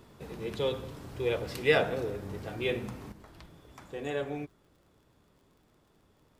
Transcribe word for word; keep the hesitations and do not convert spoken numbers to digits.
De hecho, tuve la posibilidad, ¿no? de, de también tener algún